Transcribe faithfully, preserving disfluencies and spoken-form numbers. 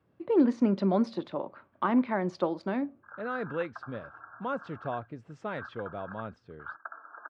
You've been listening to Monster Talk. I'm Karen Stolzno. And I'm Blake Smith. Monster Talk is the science show about monsters.